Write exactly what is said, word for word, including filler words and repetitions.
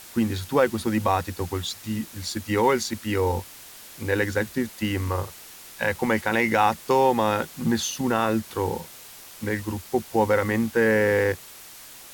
Quindi se tu hai questo dibattito col C T, il C T O e il C P O nell'executive team, è come il cane e il gatto, ma nessun altro nel gruppo può veramente